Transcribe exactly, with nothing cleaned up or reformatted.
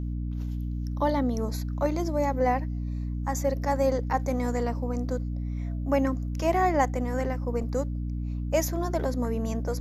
Hola amigos, hoy les voy a hablar acerca del Ateneo de la Juventud. Bueno, ¿qué era el Ateneo de la Juventud? Es uno de los movimientos